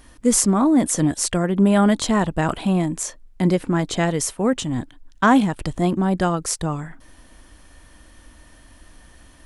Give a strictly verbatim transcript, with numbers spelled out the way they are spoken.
This small incident started me on a chat about hands, and if my chat is fortunate, I have to thank my dog Star.